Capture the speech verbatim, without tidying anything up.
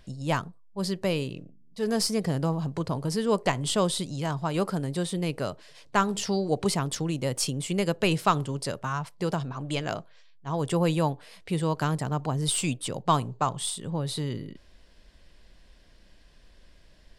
一样，或是被就那事件可能都很不同，可是如果感受是一样的话，有可能就是那个当初我不想处理的情绪，那个被放逐者把它丢到很旁边了，然后我就会用譬如说刚刚讲到不管是酗酒、暴饮暴食或者是